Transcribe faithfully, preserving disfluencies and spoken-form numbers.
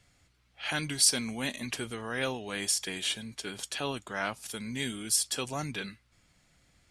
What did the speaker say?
Henderson went into the railway station to telegraph the news to London.